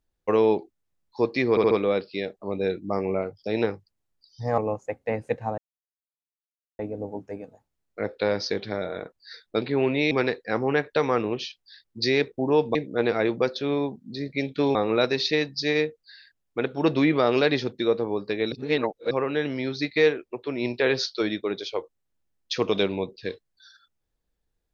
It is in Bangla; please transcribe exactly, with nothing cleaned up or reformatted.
বড় ক্ষতি হলো হলো আর কি আমাদের বাংলার, তাই না? হ্যাঁ, লস একটা অ্যাসেট হারাই গেল বলতে গেলে। একটা সেটা, কারণ কি উনি মানে এমন একটা মানুষ যে পুরো বা- মানে আয়ুব বাচ্চু জি কিন্তু বাংলাদেশের যে মানে পুরো দুই বাংলারই সত্যি কথা বলতে গেলে এই ন- ধরনের মিউজিকের নতুন ইন্টারেস্ট তৈরি করেছে সব ছোটদের মধ্যে।